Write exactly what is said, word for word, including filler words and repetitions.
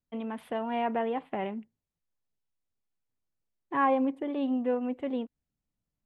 A animação é A Bela e a Fera. Ai, é muito lindo, muito lindo.